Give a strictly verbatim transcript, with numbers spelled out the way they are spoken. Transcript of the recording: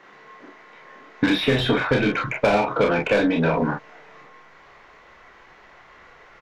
Le ciel s'offrait de toutes parts comme un calme énorme.